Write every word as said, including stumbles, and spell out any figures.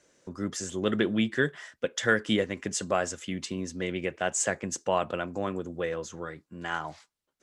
groups is a little bit weaker, but Turkey, I think, could surprise a few teams, maybe get that second spot. But I'm going with Wales right now.